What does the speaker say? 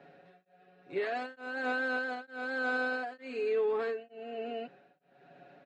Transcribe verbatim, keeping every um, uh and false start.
يا أيها